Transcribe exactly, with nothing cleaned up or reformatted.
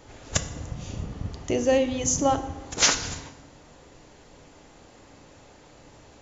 ты зависла